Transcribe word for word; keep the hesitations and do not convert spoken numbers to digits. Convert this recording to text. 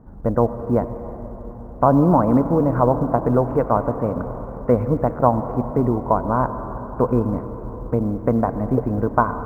เป็นโรคเครียดตอนนี้หมอยังไม่พูดนะคะว่าคุณแต๊กเป็นโรคเครียดร้อยเปอร์เซ็นต์แต่ให้คุณแต๊กลองคิดไปดูก่อนว่าตัวเองเนี่ยเป็นเป็นแบบนั้นจริงหรือเปล่า